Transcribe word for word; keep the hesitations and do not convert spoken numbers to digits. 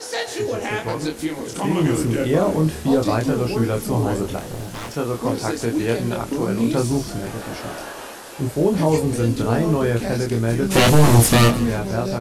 müssen er und vier weitere Schüler zu Hause bleiben. Weitere Kontakte werden aktuell untersucht, meldet die Stadt. In Frohnhausen sind drei neue Fälle gemeldet worden.